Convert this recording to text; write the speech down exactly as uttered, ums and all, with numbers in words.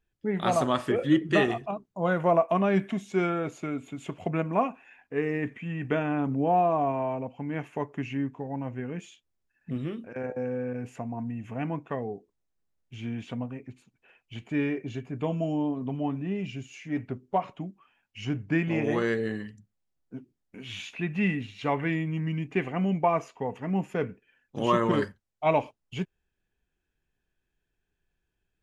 Oui, Ah, ça voilà. m'a fait Euh, ben, flipper. ah, ouais, voilà. On a eu tous ce, ce- ce- ce problème-là. Et puis, ben, moi, la première fois que j'ai eu coronavirus, Mhm. euh, ça m'a mis vraiment K O. J'ai- ça m'a ré- J'étais, j'étais dans mon, dans mon lit, je suais de partout, je Ah délirais. ouais, Je l'ai dit, j'avais une immunité vraiment basse, quoi, vraiment faible. Sachant ouais, que, ouais. alors,